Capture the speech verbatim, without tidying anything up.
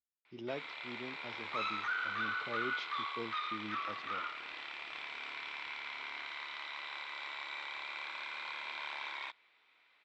He liked reading as a hobby and he encouraged people to read as well.